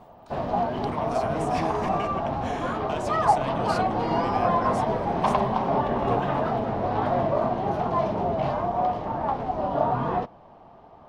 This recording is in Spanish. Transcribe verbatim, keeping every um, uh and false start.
Hace unos años se me